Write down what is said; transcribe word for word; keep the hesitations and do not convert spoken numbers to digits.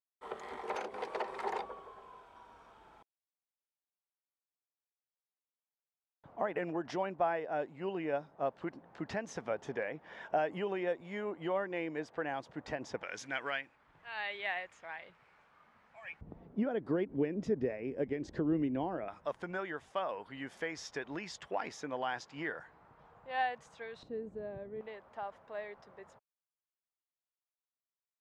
All right, and we're joined by uh, Yulia uh, Putintseva today. Uh, Yulia, you, your name is pronounced Putintseva, isn't that right? Uh, yeah, it's right. All right. You had a great win today against Karumi Nara, a familiar foe who you've faced at least twice in the last year. Yeah, it's true. She's a really tough player to beat.